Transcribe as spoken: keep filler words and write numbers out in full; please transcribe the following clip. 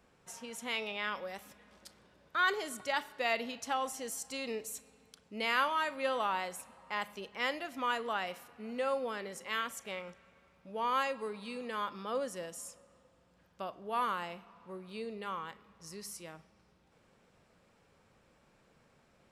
he's hanging out with. On his deathbed, he tells his students, "Now I realize at the end of my life, no one is asking, 'Why were you not Moses?' but 'Why were you not Zusya?'"